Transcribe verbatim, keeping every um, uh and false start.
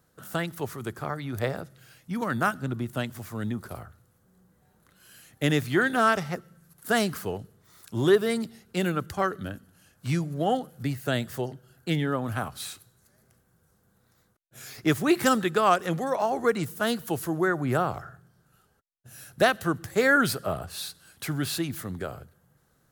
thankful for the car you have, you are not going to be thankful for a new car. And if you're not ha- thankful living in an apartment, you won't be thankful in your own house. If we come to God and we're already thankful for where we are, that prepares us to receive from God.